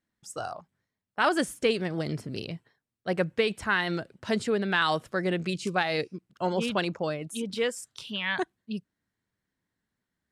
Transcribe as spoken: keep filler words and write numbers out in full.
though. That was a statement win to me. Like a big time punch you in the mouth. We're going to beat you by almost you, twenty points. You just can't. You